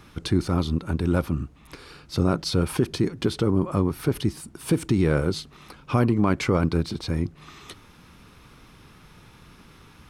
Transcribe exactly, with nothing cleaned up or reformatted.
two thousand eleven. So that's uh, fifty, just over, over fifty, fifty years, hiding my true identity.